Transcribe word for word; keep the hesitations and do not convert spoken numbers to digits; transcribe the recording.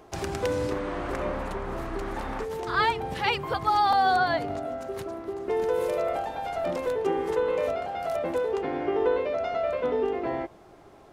I'm Paperboy!